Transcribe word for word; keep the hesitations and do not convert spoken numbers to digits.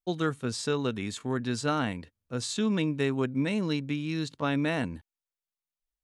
older facilities were designed, assuming they would mainly be used by men.